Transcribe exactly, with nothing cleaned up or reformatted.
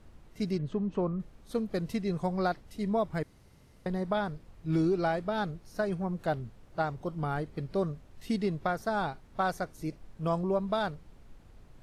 ที่ดินชุมชนซึ่งเป็นที่ดินของรัฐที่มอบให้ภายในบ้านหรือหลายบ้านใช้ร่วมกันตามกฎหมายเป็นต้นที่ดินป่าซ่าป่าศักดิ์สิทธิ์หนองรวมบ้าน